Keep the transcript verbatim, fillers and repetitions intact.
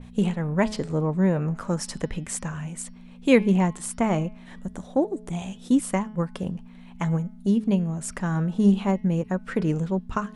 He had a wretched little room close to the pigsties. Here he had to stay, but the whole day he sat working, and when evening was come, he had made a pretty little pot